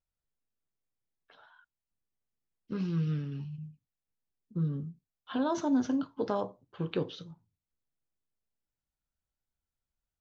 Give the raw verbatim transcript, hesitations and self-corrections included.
음, 음. 한라산은 생각보다 볼 게 없어.